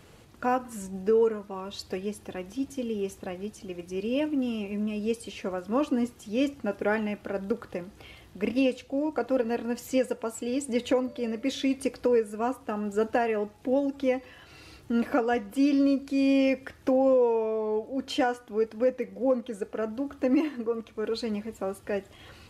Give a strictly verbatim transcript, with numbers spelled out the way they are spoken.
Как здорово, что есть родители, есть родители в деревне, и у меня есть еще возможность есть натуральные продукты. Гречку, которой, наверное, все запаслись. Девчонки, напишите, кто из вас там затарил полки, холодильники, кто участвует в этой гонке за продуктами, гонке вооружения, хотела сказать.